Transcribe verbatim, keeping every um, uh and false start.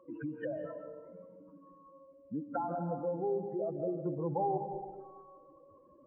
Nittaran Prabhu, ki Advaita Prabhu,